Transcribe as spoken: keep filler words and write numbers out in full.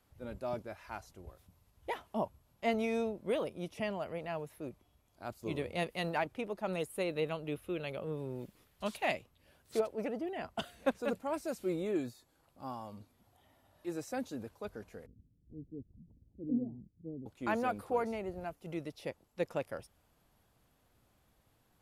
than a dog that has to work. Yeah. Oh, and you really, you channel it right now with food. Absolutely. You do. And, and I, people come, they say they don't do food, and I go, ooh, okay. So what we're going to do now? So the process we use um, is essentially the clicker training. Yeah. I'm not coordinated enough to do the chick, the clickers.